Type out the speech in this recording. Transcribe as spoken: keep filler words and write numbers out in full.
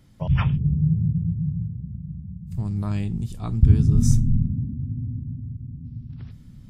Oh nein, nicht Ahnenböses.